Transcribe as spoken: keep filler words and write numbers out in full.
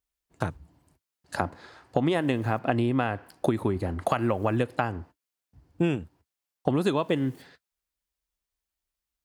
ครับครับผมมีอันนึงครับอันนี้มาคุยๆกันควันหลงวันเลือกตั้งอืมผมรู้สึกว่าเป็น